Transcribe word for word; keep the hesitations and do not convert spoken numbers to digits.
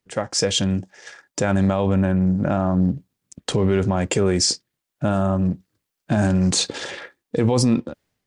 track session down in Melbourne and um, tore a bit of my Achilles. Um, and it wasn't